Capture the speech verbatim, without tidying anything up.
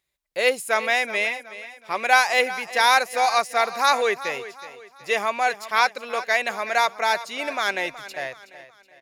एहि समयमे हमरा एहि विचारसँ असरधा होइत अछि जे हमर छात्र लोकनि हमरा प्राचीन मानैत छथि।